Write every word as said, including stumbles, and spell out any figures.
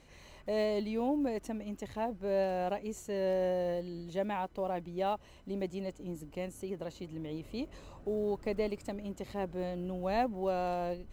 اليوم تم انتخاب رئيس الجماعة الترابية لمدينة إنزكان السيد رشيد المعيفي، وكذلك تم انتخاب النواب